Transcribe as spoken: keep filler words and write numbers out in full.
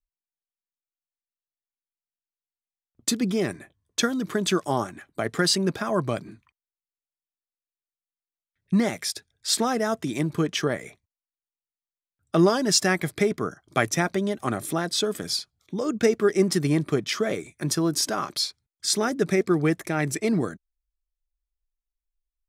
To begin, turn the printer on by pressing the power button. Next, slide out the input tray. Align a stack of paper by tapping it on a flat surface. Load paper into the input tray until it stops. Slide the paper width guides inward.